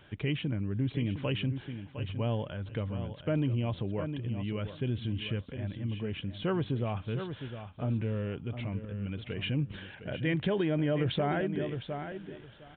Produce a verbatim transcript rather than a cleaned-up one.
and reducing inflation, as well as government spending. He also worked in the U S Citizenship and Immigration Services Office under the Trump administration. Uh, Dan Kildee on the other side.